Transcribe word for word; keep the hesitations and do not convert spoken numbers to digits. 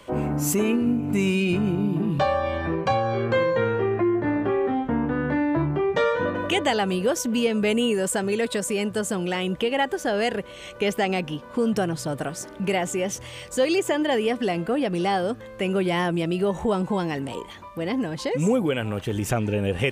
sin ti. ¿Qué tal, amigos? Bienvenidos a mil ochocientos Online. Qué grato saber que están aquí junto a nosotros. Gracias. Soy Lisandra Díaz Blanco y a mi lado tengo ya a mi amigo Juan Juan Almeida. Buenas noches. Muy buenas noches, Lisandra, energética.